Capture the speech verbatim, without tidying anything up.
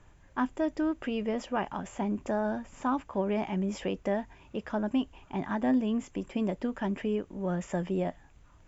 after two previous right of centre south Korean administrators economic and other links between the two countries were severed